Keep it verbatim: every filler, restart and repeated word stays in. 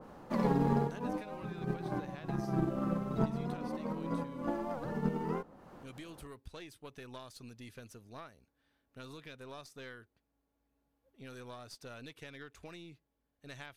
That is kind of one of the other questions I had is, is Utah State going to you know, be able to replace what they lost on the defensive line? And I was looking at, they lost their, you know, they lost uh, Nick Henniger, twenty and a half